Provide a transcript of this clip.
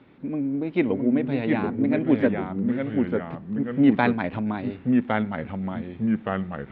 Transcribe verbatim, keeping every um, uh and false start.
มึงไม่คิดว่ากูไม่พยายามไม่งั้นกูจะไม่งั้นกูจะมีแฟนใหม่ทำไมมีแฟนใหม่ทำไมมีแฟนใหม่